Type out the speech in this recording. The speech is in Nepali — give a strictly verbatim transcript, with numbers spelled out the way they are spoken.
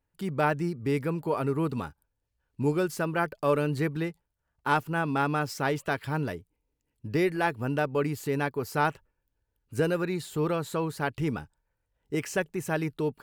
कि बादी बेगमको अनुरोधमा मुगल सम्राट औरन्गजेबले आफ्ना मामा साइस्ता खानलाई डेढ लाखभन्दा बढी सेनाको साथ जनवरी सोह्र सौ साट्ठीमा एक शक्तिशाली तोपखाना